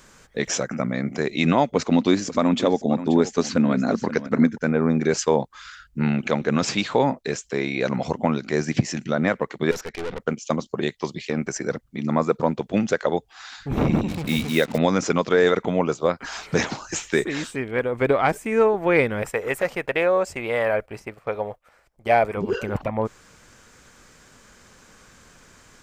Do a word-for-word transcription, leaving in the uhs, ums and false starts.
Exactamente. Y no, pues como tú dices, para un chavo como tú, esto es fenomenal porque te permite tener un ingreso mm, que aunque no es fijo, este, y a lo mejor con el que es difícil planear, porque pues ya es que aquí de repente están los proyectos vigentes y, de, y nomás de pronto, pum, se acabó. Y, y, y acomódense en otro día a ver cómo les va. Pero este, Sí, sí, pero, pero ha sido bueno ese, ese ajetreo, si bien al principio fue como, ya, pero ¿por qué no estamos